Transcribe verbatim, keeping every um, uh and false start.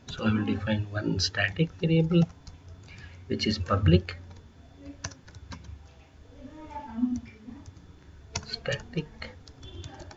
So I will define one static variable which is public. Static